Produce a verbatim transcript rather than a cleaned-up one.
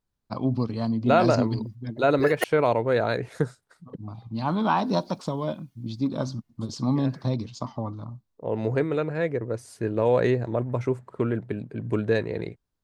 اوبر يعني دي لا الازمه لا بالنسبه لا، لما اجي اشتري العربيه عادي. لك؟ يا عم ما عادي هات لك سواق، مش دي الازمه، بس المهم ان انت تهاجر صح ولا؟ هو المهم ان انا هاجر، بس اللي هو ايه، عمال بشوف كل البل- البلدان يعني.